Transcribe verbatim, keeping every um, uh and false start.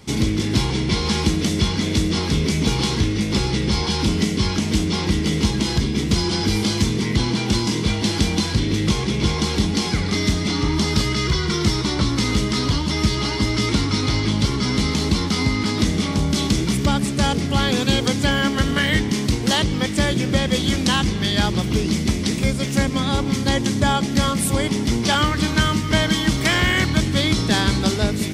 Baby, you knock me off my feet. You kiss a tremor up and let the doggone sweet. Don't you know, baby, you can't repeat. I'm the love